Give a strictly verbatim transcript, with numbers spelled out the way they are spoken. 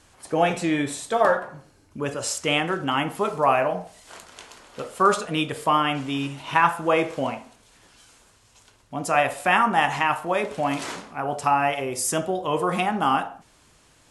It's going to start with a standard nine foot bridle, but first I need to find the halfway point. Once I have found that halfway point, I will tie a simple overhand knot.